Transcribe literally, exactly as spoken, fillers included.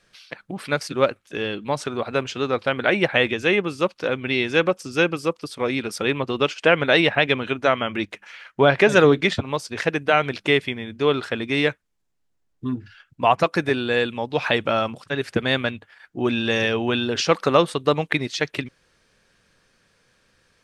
وفي نفس الوقت آه، مصر لوحدها مش هتقدر تعمل اي حاجه، زي بالظبط امريكا، زي بس زي بالظبط اسرائيل اسرائيل ما تقدرش تعمل اي حاجه من غير دعم امريكا. وهكذا لو اكيد. الجيش المصري خد الدعم الكافي من الدول الخليجيه، مم. بعتقد ال- الموضوع هيبقى مختلف تماما. وال... والشرق الاوسط ده ممكن يتشكل